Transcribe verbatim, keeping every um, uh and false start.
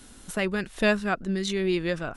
as they went further up the Missouri River.